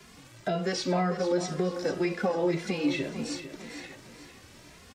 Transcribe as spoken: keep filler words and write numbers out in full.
of this marvelous book that we call Ephesians.